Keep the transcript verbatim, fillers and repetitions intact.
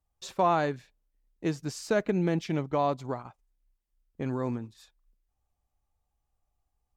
five is the second mention of God's wrath in Romans.